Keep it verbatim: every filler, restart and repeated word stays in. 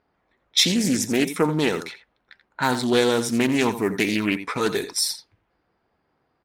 Cheese is made from milk, as well as many other dairy products.